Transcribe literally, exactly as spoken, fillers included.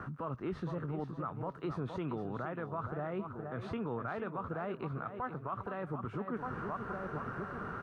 wat het is. Ze zeggen bijvoorbeeld, nou, wat is een single rijderwachtrij? Een single rijderwachtrij is een aparte wachtrij voor bezoekers.